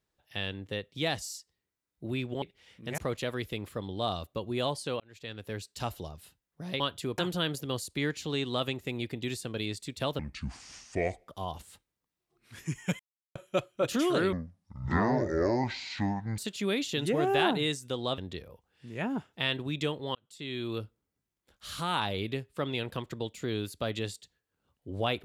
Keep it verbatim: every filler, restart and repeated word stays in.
and that, yes, we want and yeah. approach everything from love, but we also understand that there's tough love, right? Want to sometimes the most spiritually loving thing you can do to somebody is to tell them to fuck off. Truly. True. There are certain situations yeah. where that is the love and do. Yeah. And we don't want to hide from the uncomfortable truths by just white